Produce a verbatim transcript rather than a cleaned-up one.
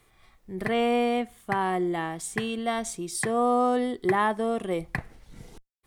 Re, fa, la, si, la, si, sol, la, do, re.